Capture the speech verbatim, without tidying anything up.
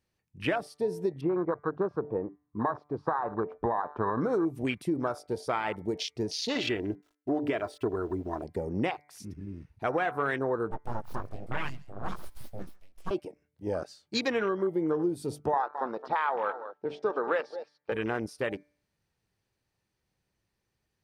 Just as the Jenga participant must decide which block to remove, we too must decide which decision will get us to where we want to go next. Mm-hmm. However, in order to put something right, taken. Yes. Even in removing the loosest block from the tower, there's still the risk that an unsteady